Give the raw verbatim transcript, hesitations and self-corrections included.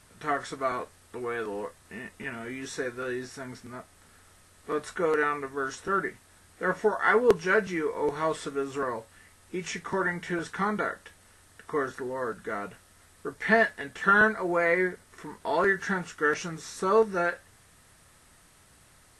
talks about the way the Lord, you know, you say these things. And that. Let's go down to verse thirty. Therefore I will judge you, O house of Israel, each according to his conduct, declares the Lord God. Repent and turn away from all your transgressions, so that